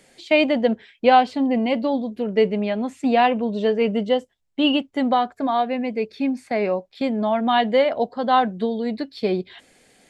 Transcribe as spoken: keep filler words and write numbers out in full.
Şey dedim ya, şimdi ne doludur dedim ya, nasıl yer bulacağız edeceğiz. Bir gittim baktım A V M'de kimse yok ki, normalde o kadar doluydu ki.